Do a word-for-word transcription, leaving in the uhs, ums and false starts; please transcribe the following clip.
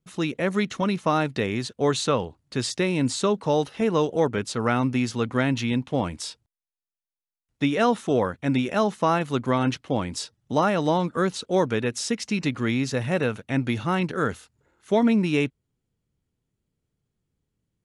roughly every twenty-five days or so, to stay in so-called halo orbits around these Lagrangian points. The L four and the L five Lagrange points lie along Earth's orbit at sixty degrees ahead of and behind Earth, forming the